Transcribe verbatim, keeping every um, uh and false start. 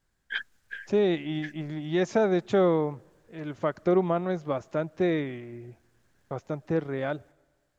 Sí, y, y- y esa, de hecho, el factor humano es bastante, bastante real.